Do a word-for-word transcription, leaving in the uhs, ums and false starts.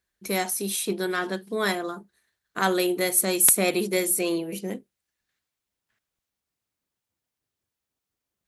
ter assistido nada com ela, além dessas séries, desenhos, né?